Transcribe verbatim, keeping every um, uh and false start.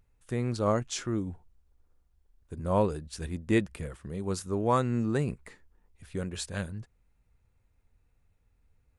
Things are true. The knowledge that he did care for me was the one link, if you understand.